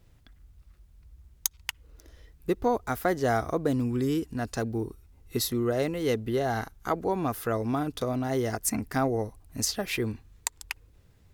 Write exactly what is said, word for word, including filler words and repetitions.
Bepɔ Afagya a ɔbɛn wuli na tabo esuraeɛ no yɛ bea a aboɔ ma fraumantoɔ no ayɛ atenka wɔ nsrahwɛ mu.